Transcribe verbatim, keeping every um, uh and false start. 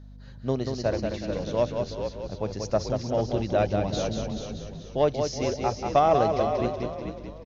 não necessariamente filosóficas, a contestação de uma autoridade no assunto, pode ser a fala de um